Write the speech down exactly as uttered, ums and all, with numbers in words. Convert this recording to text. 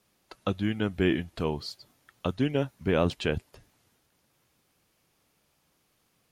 Adüna be ün toast, adüna be alchet.